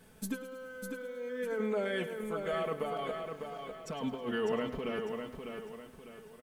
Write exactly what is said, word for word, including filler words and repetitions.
And I forgot about Tom Bogert when I put out when I put out when I put out